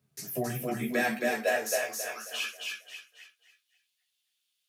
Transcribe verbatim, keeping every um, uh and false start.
forty, forty back, back, back, back, back, back.